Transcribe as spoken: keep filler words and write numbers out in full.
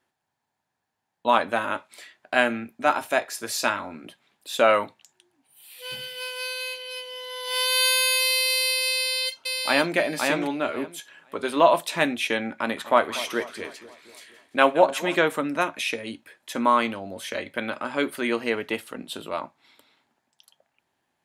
like that, um, that affects the sound. So I am getting a single note, but there's a lot of tension and it's quite restricted. Now watch me go from that shape to my normal shape, and hopefully you'll hear a difference as well.